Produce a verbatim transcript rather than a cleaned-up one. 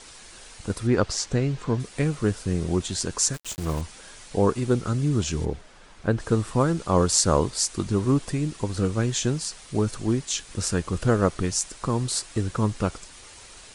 that we abstain from everything which is exceptional or even unusual, and confine ourselves to the routine observations with which the psychotherapist comes in contact.